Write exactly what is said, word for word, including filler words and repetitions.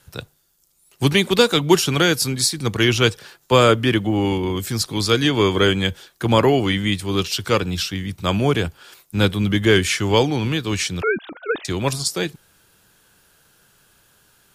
Вот мне куда как больше нравится, ну, действительно, проезжать по берегу Финского залива в районе Комарова и видеть вот этот шикарнейший вид на море, на эту набегающую волну. Но мне это очень нравится. Можно ставить